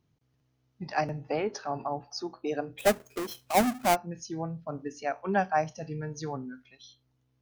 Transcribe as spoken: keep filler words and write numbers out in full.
Mit einem Weltraumaufzug wären plötzlich Raumfahrtmissionen von bisher unerreichter Dimension möglich.